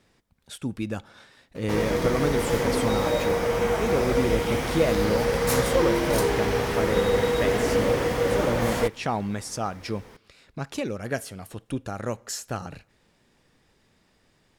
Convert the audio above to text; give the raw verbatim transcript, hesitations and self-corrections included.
stupida, eh, perlomeno il suo personaggio. Io devo dire che Chiello non solo è forte anche a fare pezzi, solo uno che c'ha un messaggio, ma Chiello, ragazzi, è una fottuta rockstar.